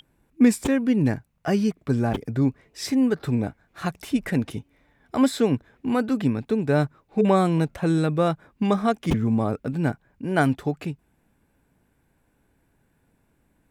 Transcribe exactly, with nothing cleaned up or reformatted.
Mister ꯕꯤꯟꯅ ꯑꯌꯦꯛꯄ ꯂꯥꯏ ꯑꯗꯨ ꯁꯤꯟꯕ ꯊꯨꯡꯅ ꯍꯥꯛꯊꯤ ꯈꯟꯈꯤ ꯑꯃꯁꯨꯡ ꯃꯗꯨꯒꯤ ꯃꯇꯨꯡꯗ ꯍꯨꯃꯥꯡꯅ ꯊꯜꯂꯕ ꯃꯍꯥꯛꯀꯤ ꯔꯨꯃꯥꯜ ꯑꯗꯨꯅ ꯅꯥꯟꯊꯣꯛꯈꯤ꯫